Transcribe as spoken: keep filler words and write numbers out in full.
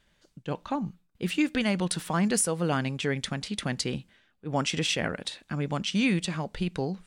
dot com. If you've been able to find a silver lining during twenty twenty, we want you to share it, and we want you to help people